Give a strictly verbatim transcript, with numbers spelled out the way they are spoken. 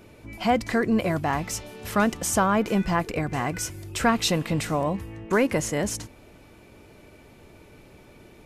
head curtain airbags, front side impact airbags, traction control, brake assist,